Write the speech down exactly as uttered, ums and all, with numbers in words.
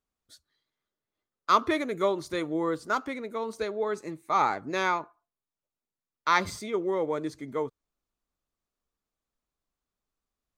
I'm picking the Golden State Warriors. Not picking the Golden State Warriors in five. Now, I see a world where this could go.